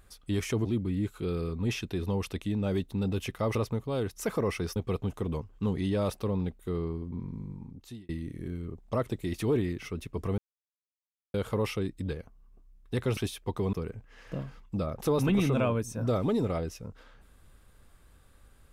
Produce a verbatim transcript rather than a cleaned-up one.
І якщо ви би їх нищити, і знову ж таки, навіть не дочекавши Тарас Миколайович, це хороше, якщо не перетнуть кордон. Ну, і я сторонник цієї практики і теорії, що, типу, провінція – це хороша ідея. Я кажу, щось по конторі. Так. Да. Це, власне, мені подобається. Да, мені подобається.